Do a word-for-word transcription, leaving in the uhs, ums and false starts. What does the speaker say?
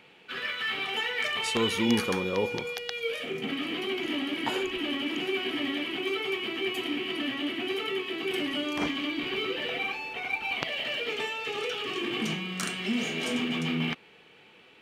Achso, zoomen kann man ja auch noch.